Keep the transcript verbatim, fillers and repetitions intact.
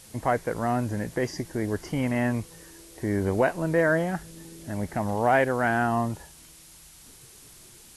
pipe that runs, and it basically, we're teeing in to the wetland area, and we come right around